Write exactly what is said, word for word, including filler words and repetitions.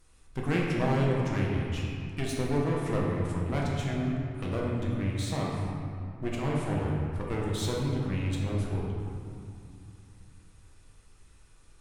The Great Line of Drainage is the river flowing from latitude eleven degrees south, which I follow for over seven degrees northward.